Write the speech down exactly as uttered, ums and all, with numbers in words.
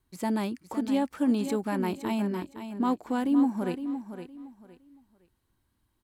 जानाय खुदियाफोरनि जौगानाय आयेना मावख'आरि महरै